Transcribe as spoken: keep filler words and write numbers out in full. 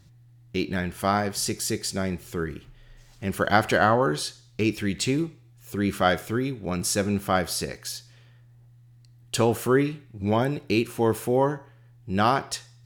eight nine five, six six nine three. And for after hours, eight three two, three five three, one seven five six. Toll free, one eight four four, N O T